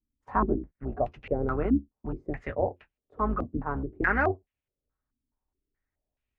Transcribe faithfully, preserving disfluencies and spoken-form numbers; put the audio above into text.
happened? We got the piano in, we set it up, Tom got behind the piano,